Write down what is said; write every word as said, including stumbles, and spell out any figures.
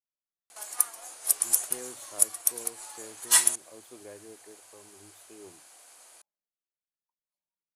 Mikhail Sashko-Stephen also graduated from Lyceum.